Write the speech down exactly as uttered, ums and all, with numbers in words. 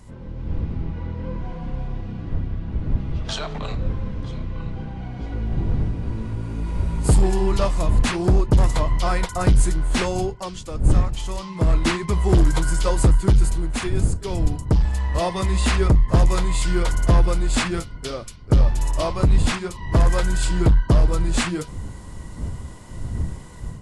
So lachhaft tot, mache einen einzigen Flow. Am Start sag schon mal Lebewohl. Du siehst aus, als tötest du in C S G O. Aber nicht hier, aber nicht hier, aber nicht hier, ja, ja. Aber nicht hier, aber nicht hier, aber nicht hier.